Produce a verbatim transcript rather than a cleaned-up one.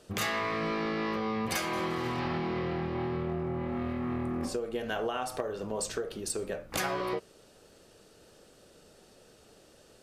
So again, that last part is the most tricky. So we get power.